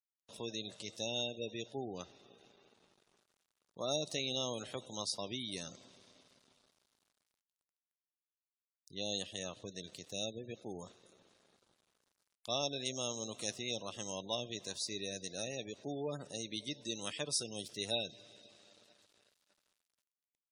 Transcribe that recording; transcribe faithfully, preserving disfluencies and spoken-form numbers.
خذ الكتاب بقوة وآتيناه الحكم صبيا. يا يحيى خذ الكتاب بقوة. قال الإمام ابن كثير رحمه الله في تفسير هذه الآية: بقوة أي بجد وحرص واجتهاد.